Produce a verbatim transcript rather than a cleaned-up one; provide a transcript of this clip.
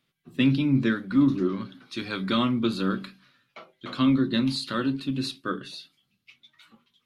Thinking their guru to have gone berserk, the congregants started to disperse.